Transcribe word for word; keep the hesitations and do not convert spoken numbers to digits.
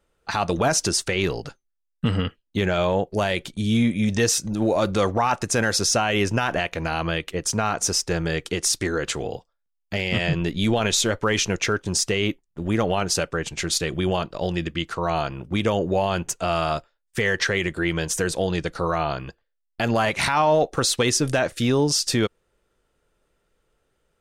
how the West has failed. Mm-hmm. You know, like you, you, this, the rot that's in our society is not economic. It's not systemic. It's spiritual. And mm-hmm. you want a separation of church and state. We don't want a separation of church and state. We want only to be Quran. We don't want uh, fair trade agreements. There's only the Quran. And like how persuasive that feels to